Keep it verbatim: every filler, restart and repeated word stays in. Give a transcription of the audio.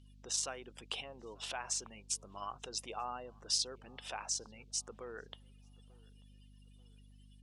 The sight of the candle fascinates the moth as the eye of the serpent fascinates the bird.